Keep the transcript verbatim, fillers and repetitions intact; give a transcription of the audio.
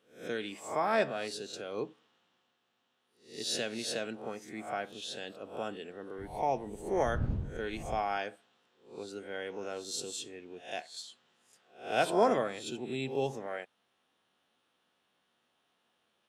thirty-five isotope is seventy-seven point three five percent abundant. Remember, recall from before, thirty-five was the variable that was associated with X. Uh, that's one of our answers, but we need both of our answers.